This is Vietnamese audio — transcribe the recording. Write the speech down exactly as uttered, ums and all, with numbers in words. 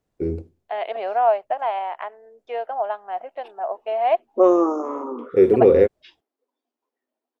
Ừ. À, em hiểu rồi, tức là anh chưa có một lần nào thuyết trình mà ok hết. Ừ. Ừ, đúng Các bạn rồi em.